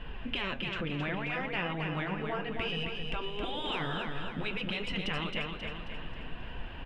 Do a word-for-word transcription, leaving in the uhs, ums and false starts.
gap between where we are now and where we want to be, the more we begin to doubt it.